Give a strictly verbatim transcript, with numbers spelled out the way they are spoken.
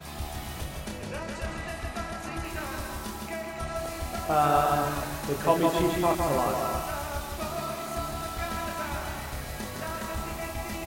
Uh, they call me Chief Fox a lot.